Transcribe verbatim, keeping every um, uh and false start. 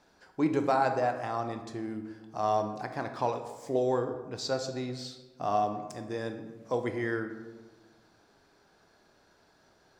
We divide that out into, um, I kind of call it floor necessities. Um, and then over here,